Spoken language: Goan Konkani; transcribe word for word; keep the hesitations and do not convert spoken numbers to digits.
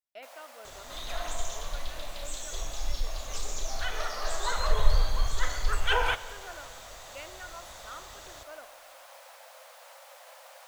एका वर्गमित्रान तेन्ना हांव सामको चिडकलो.